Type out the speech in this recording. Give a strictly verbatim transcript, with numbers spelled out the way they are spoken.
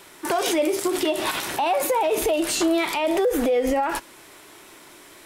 todos eles porque essa receitinha é dos deuses, ó.